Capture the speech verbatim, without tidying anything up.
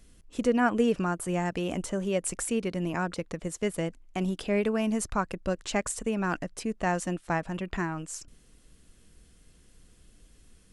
He did not leave Maudesley Abbey until he had succeeded in the object of his visit, and he carried away in his pocketbook cheques to the amount of two thousand five hundred pounds.